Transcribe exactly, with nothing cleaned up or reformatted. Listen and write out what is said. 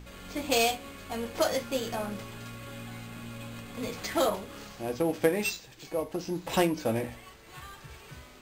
to here, and we put the seat on. And it's tall. Now it's all finished, just got to put some paint on it.